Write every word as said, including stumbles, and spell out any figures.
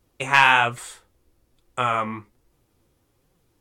have um,